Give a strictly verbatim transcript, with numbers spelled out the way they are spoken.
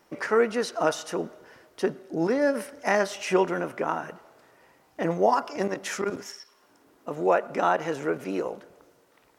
encourages us to, to live as children of God and walk in the truth of what God has revealed.